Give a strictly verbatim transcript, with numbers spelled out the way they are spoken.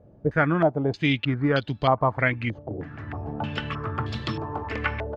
πιθανόν να τελεστεί η κηδεία του Πάπα Φραγκίσκου.